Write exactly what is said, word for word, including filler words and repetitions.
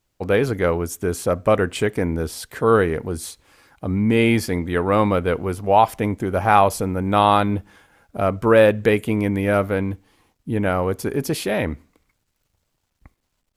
days ago was this uh, buttered chicken, this curry. It was amazing, the aroma that was wafting through the house, and the naan uh, bread baking in the oven. You know, it's a, it's a shame.